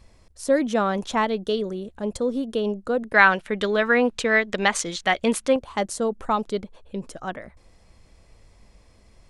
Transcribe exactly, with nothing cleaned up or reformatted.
Sir John chatted gaily until he gained good ground for delivering to her the message that instinct had so prompted him to utter.